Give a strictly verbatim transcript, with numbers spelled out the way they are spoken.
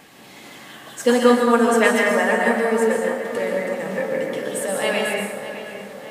It's gonna go from one of those bands from better covers, but they're, they're, they're ridiculous. So anyways.